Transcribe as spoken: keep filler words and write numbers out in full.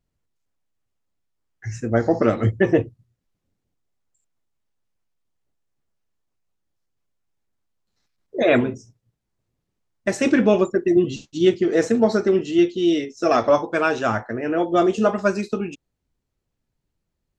Aí você vai comprando. É, mas é sempre bom você ter um dia que. É sempre bom você ter um dia que, sei lá, coloca o pé na jaca, né? Não, obviamente não dá pra fazer isso todo dia.